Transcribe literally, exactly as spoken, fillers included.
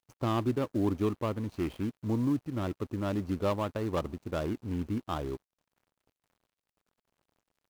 സ്ഥാപിത ഊർജോൽപാദന ശേഷി മുന്നൂറ്റി നാൽപ്പത്തിനാല് ജിഗാവാട്ടായി വർദ്ധിച്ചതായി നീതി ആയോഗ്.